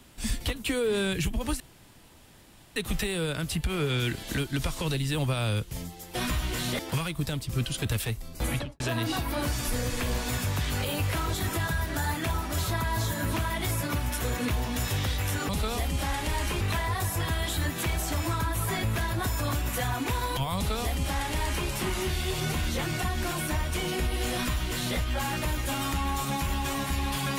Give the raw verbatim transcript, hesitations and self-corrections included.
Quelques, euh, je vous propose d'écouter euh, un petit peu euh, le, le parcours d'Alizée. On va, euh, on va réécouter un petit peu tout ce que tu as fait depuis toutes ces années. Encore. Encore.